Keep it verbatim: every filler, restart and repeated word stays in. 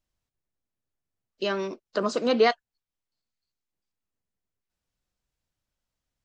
yang termasuknya dia